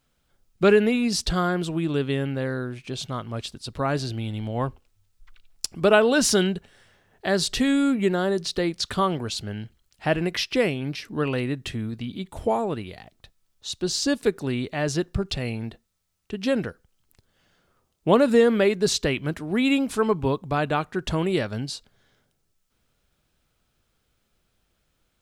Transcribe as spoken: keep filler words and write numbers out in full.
But in these times we live in, there's just not much that surprises me anymore. But I listened as two United States congressmen had an exchange related to the Equality Act, specifically as it pertained to gender. One of them made the statement, reading from a book by Doctor Tony Evans,